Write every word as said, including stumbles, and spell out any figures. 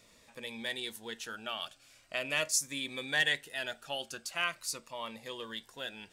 happening, many of which are not. And that's the mimetic and occult attacks upon Hillary Clinton